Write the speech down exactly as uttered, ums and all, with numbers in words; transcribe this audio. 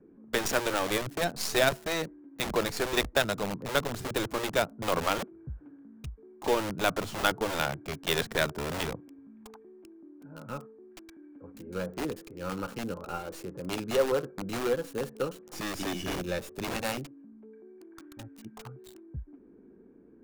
pensando en audiencia, se hace en conexión directa, en una, en una conversación telefónica normal, con la persona con la que quieres quedarte dormido. Ah, porque iba a decir, es que yo me imagino a siete mil viewers, viewers de estos, sí, sí, y sí. la streamer ahí. Ah, chicos.